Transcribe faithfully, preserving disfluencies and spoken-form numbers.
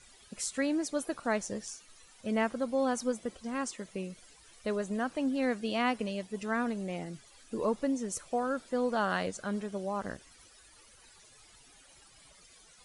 Extreme as was the crisis, inevitable as was the catastrophe, there was nothing here of the agony of the drowning man who opens his horror-filled eyes under the water.